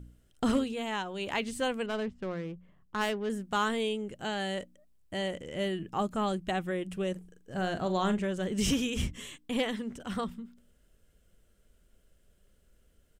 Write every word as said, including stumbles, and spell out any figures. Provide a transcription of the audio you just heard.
Oh, yeah. Wait, I just thought of another story. I was buying uh, a, an alcoholic beverage with uh, Alondra's I D, and um,